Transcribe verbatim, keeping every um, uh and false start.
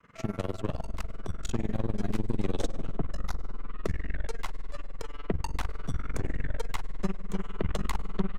bell as well, so you know when my new videos come out.